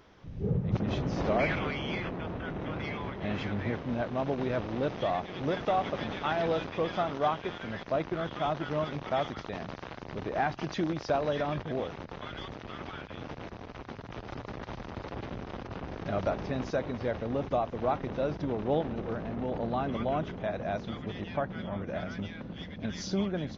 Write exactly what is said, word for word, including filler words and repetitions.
Ignition start. And as you can hear from that rumble, we have liftoff. Liftoff of an I L S Proton rocket from the Baikonur Cosmodrome in Kazakhstan with the Astra two E satellite on board. Now, about ten seconds after liftoff, the rocket does do a roll maneuver and will align the launch pad azimuth with the parking orbit azimuth. And it's soon going to